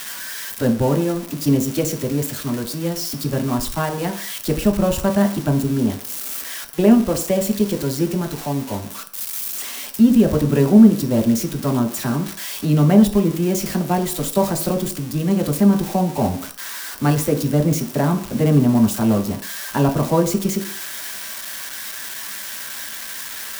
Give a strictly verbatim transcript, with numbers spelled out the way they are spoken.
Το εμπόριο, οι κινεζικές εταιρείες τεχνολογίας, η κυβερνοασφάλεια και πιο πρόσφατα η πανδημία. Πλέον προσθέθηκε και το ζήτημα του Χονγκ Κονγκ. Ήδη από την προηγούμενη κυβέρνηση του Ντόναλντ Τραμπ, οι Ηνωμένες Πολιτείες είχαν βάλει στο στόχαστρό τους την Κίνα για το θέμα του Χονγκ Κονγκ. Μάλιστα, η κυβέρνηση Τραμπ δεν έμεινε μόνο στα λόγια, αλλά προχώρησε και σε